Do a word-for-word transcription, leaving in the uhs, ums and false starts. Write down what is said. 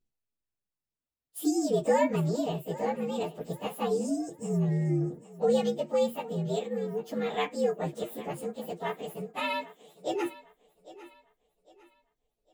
Sí, de todas maneras, de todas maneras, porque estás ahí, mmm, obviamente puedes atender mucho más rápido cualquier situación que se pueda presentar. Es más,